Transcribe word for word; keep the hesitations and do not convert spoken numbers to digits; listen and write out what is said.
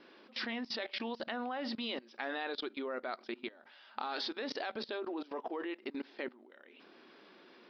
transsexuals and lesbians, and that is what you are about to hear. Uh, so this episode was recorded in February.